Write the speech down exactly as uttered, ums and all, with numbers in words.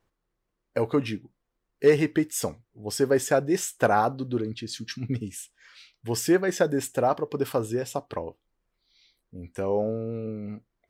É o que eu digo. É repetição. Você vai ser adestrado durante esse último mês. Você vai se adestrar para poder fazer essa prova. Então,